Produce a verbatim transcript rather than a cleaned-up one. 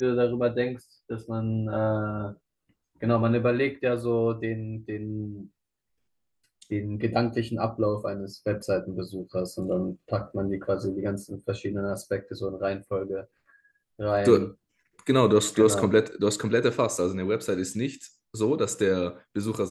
du darüber denkst, dass man, äh, genau, man überlegt ja so den, den, den gedanklichen Ablauf eines Webseitenbesuchers und dann packt man die quasi die ganzen verschiedenen Aspekte so in Reihenfolge rein. Du, genau, du hast, du, genau. Hast komplett, du hast komplett erfasst. Also eine Website ist nicht so, dass der Besucher